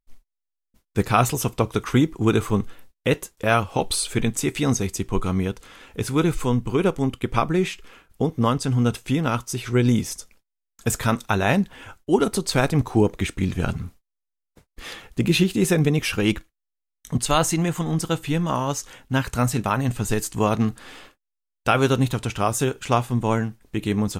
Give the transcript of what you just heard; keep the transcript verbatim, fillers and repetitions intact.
The Castles of Doktor Creep wurde von Ed R. Hobbs für den C vierundsechzig programmiert. Es wurde von Bröderbund gepublished und neunzehnhundertvierundachtzig released. Es kann allein oder zu zweit im Koop gespielt werden. Die Geschichte ist ein wenig schräg. Und zwar sind wir von unserer Firma aus nach Transsilvanien versetzt worden. Da wir dort nicht auf der Straße schlafen wollen, begeben wir uns